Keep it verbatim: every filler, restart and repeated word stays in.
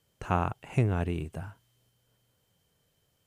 다 행하리이다.